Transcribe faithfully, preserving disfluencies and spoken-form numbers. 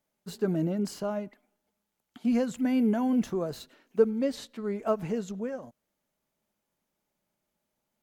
wisdom and insight, he has made known to us the mystery of his will.